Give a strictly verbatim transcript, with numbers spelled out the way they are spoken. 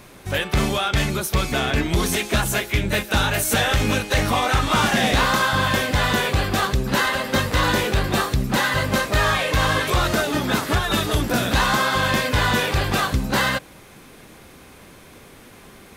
Pentru oameni gospodari, muzica să cânte tare, să învârte hora mare. Toată lumea, hai la nuntă!